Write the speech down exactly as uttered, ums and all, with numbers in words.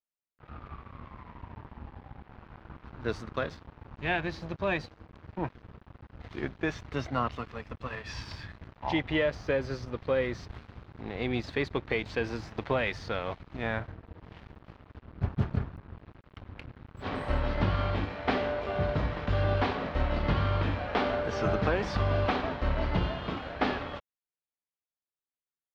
This is the place? Yeah, this is the place. Hmm. Dude, this does not look like the place. Oh. G P S says this is the place. And Amy's Facebook page says this is the place, so... Yeah. This is the place?